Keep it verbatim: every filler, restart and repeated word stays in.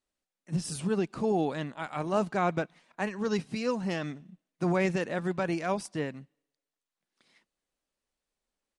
this is really cool, and I, I love God, but I didn't really feel him the way that everybody else did.